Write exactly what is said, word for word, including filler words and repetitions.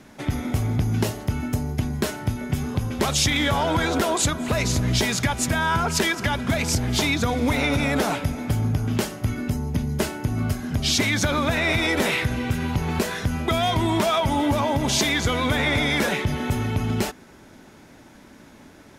But she always knows her place. She's got style, she's got grace. She's a winner. She's a lady. Whoa, whoa, whoa, she's a lady.